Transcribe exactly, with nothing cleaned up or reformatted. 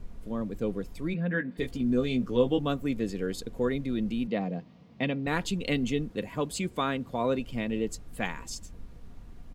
platform with over three hundred fifty million global monthly visitors, according to Indeed data, and a matching engine that helps you find quality candidates fast.